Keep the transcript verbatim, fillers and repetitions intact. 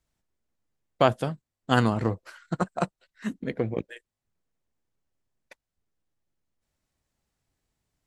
Pasta. Ah, no, arroz. Me confundí.